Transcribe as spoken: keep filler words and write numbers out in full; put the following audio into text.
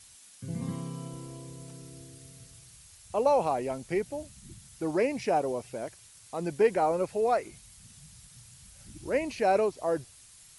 Aloha, young people. The rain shadow effect on the Big Island of Hawaii. Rain shadows are